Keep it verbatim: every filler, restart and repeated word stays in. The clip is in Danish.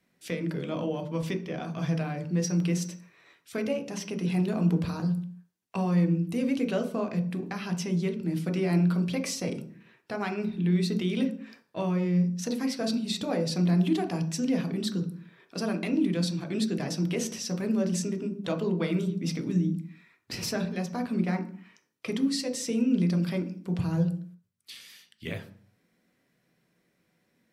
fangirler over, hvor fedt det er at have dig med som gæst. For i dag, der skal det handle om Bhopal. Og øhm, det er jeg virkelig glad for, at du er her til at hjælpe med, for det er en kompleks sag. Der er mange løse dele, og øh, så er det faktisk også en historie, som der er en lytter, der tidligere har ønsket. Og så er der en anden lytter, som har ønsket dig som gæst, så på den måde er det sådan lidt en double whammy, vi skal ud i. Så lad os bare komme i gang. Kan du sætte scenen lidt omkring Bhopal? Ja.